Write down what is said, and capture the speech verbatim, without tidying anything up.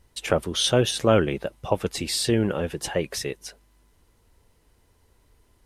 It travels so slowly that poverty soon overtakes it.